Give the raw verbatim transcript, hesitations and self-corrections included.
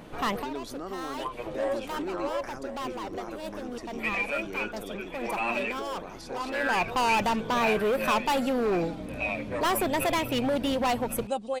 ผ่านข้อแรกสุดท้ายมีการบอกว่าปัจจุบันหลายประเทศยังมีปัญหาเรื่องการตัดสินคนจากภายนอกว่าไม่หล่อพอดำไปหรือขาวไปอยู่ล่าสุดนักแสดงฝีมือดีวัยหกสิบ